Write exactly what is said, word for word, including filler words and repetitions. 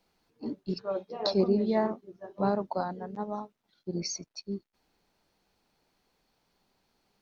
i Keyila barwana n'Abafilisitiya